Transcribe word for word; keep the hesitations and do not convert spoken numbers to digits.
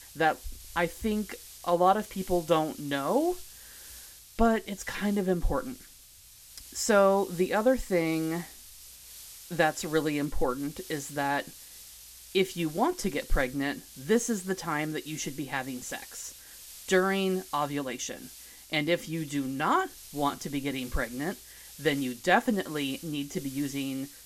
that I think a lot of people don't know, but it's kind of important. So the other thing that's really important is that if you want to get pregnant, this is the time that you should be having sex, during ovulation. And if you do not want to be getting pregnant, then you definitely need to be using